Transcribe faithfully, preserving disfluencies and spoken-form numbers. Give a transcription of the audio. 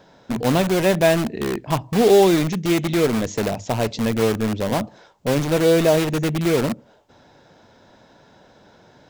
Ona göre ben e, ha bu o oyuncu diyebiliyorum mesela saha içinde gördüğüm zaman. Oyuncuları öyle ayırt edebiliyorum.